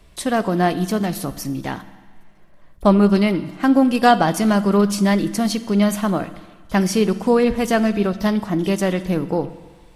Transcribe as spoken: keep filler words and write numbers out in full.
출하거나 이전할 수 없습니다. 법무부는 항공기가 마지막으로 지난 이천십구 년 삼월 당시 루크오일 회장을 비롯한 관계자를 태우고